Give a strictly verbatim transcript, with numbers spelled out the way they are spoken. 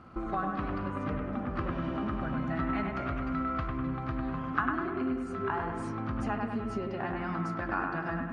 von interessierten Kunden und Kundinnen entdeckt. Anne ist als zertifizierte Ernährungsberaterin